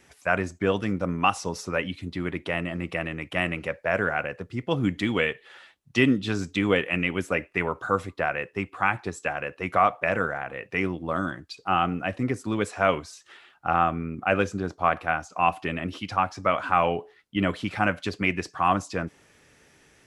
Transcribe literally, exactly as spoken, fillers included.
that is building the muscles so that you can do it again and again and again and get better at it. The people who do it didn't just do it and it was like they were perfect at it. They practiced at it. They got better at it. They learned. Um, I think it's Lewis House. Um, I listen to his podcast often, and he talks about how, you know, he kind of just made this promise to him.